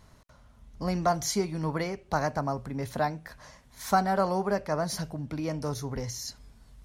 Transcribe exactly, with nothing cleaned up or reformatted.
La invenció i un obrer, pagat amb el primer franc, fan ara l'obra que abans s'acomplia en dos obrers.